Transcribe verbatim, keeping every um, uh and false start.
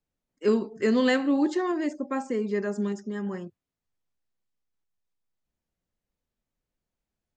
Eu, eu não lembro a última vez que eu passei o Dia das Mães com minha mãe.